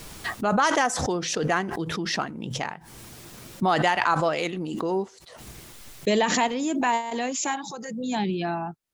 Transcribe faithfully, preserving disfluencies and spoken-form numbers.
و بعد از خشک شدن اتوشان میکرد. مادر اوایل میگفت بالاخره یه بلای سر خودت میاری یا